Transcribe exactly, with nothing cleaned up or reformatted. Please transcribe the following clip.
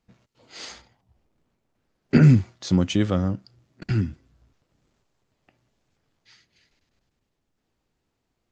Desmotiva, né?